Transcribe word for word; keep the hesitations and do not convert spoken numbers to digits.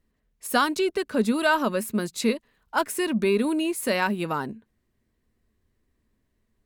سانچی تہٕ کھجوراہوَس منٛز چھِ اکثر بیرونی سیاح یِوان۔